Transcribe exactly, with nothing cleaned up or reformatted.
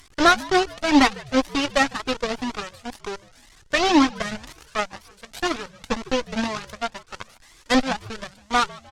Some of those in that received a happy birthday cards from school, bringing with them photos of children to include the noise of other calls and to actually let them love.